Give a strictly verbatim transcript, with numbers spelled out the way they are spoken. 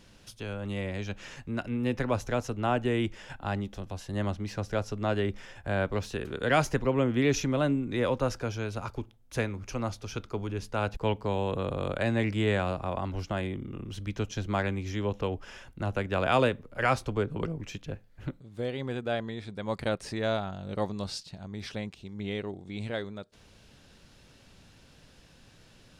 nie je, že na, netreba strácať nádej, ani to vlastne nemá zmysel strácať nádej. E, proste raz tie problémy vyriešime, len je otázka, že za akú cenu, čo nás to všetko bude stáť, koľko e, energie a, a, a možno aj zbytočne zmarených životov a tak ďalej. Ale raz to bude dobre určite. Veríme teda aj my, že demokracia, rovnosť a myšlienky mieru vyhrajú nad